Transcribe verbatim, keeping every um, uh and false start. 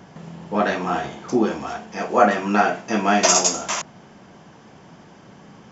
What am I? Who am I? And what am not? Am I now?